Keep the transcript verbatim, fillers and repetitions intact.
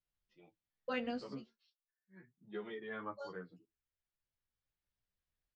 Bueno, sí. Entonces, yo me iría más por eso.